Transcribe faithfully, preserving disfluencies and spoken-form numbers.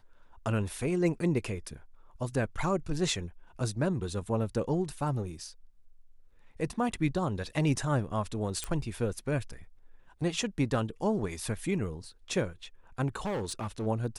an unfailing indicator of their proud position as members of one of the old families. It might be donned at any time after one's twenty-first birthday, and it should be donned always for funerals, church, and calls after one had